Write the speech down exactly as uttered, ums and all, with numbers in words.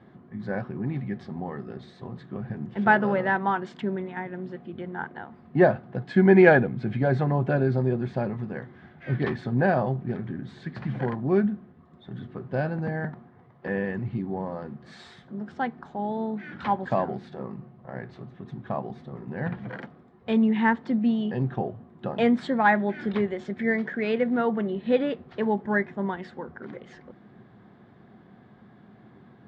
Exactly. We need to get some more of this, so let's go ahead and... And by the way, out. that mod is too many items if you did not know. Yeah, the too many items. If you guys don't know what that is, on the other side over there. Okay, so now we got to do sixty-four wood. So just put that in there. And he wants... It looks like coal, cobblestone. Cobblestone. All right, so let's put some cobblestone in there. And you have to be... And coal. Done. In survival to do this. If you're in creative mode, when you hit it, it will break the mice worker, basically.